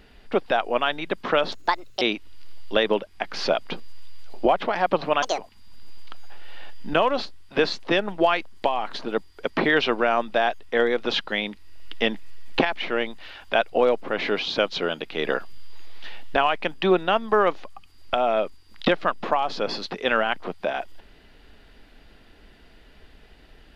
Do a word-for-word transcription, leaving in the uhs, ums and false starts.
With that one, I need to press button eight, labeled Accept. Watch what happens when I do. Notice this thin white box that appears around that area of the screen in capturing that oil pressure sensor indicator. Now I can do a number of uh, different processes to interact with that.